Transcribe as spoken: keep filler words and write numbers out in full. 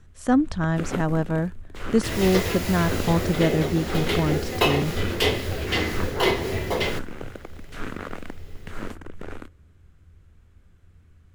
Sometimes, however, this rule could not altogether be conformed to.